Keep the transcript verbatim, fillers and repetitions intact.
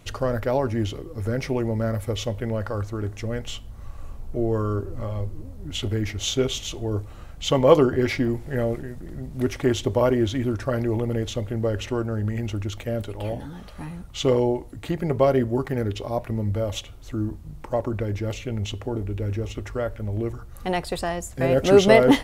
Chronic allergies eventually will manifest something like arthritic joints or uh, sebaceous cysts or some other issue, you know, in which case the body is either trying to eliminate something by extraordinary means or just can't at all. Cannot, right. So keeping the body working at its optimum best through proper digestion and support of the digestive tract and the liver. And exercise, right? And exercise. Movement.